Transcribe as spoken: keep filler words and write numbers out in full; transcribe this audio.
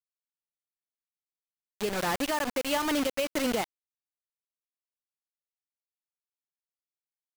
என்னோட அதிகாரம் தெரியாம நீங்க பேசுறீங்க.